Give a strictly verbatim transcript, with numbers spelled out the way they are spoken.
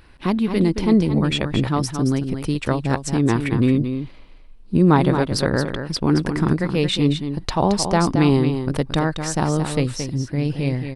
Had you been attending worship in Helstonleigh Cathedral that same afternoon, you might have observed, as one of the congregation, a tall, stout man with a dark, sallow face and grey hair.